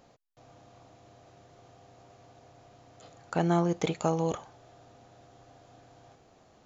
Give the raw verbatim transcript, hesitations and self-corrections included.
каналы триколор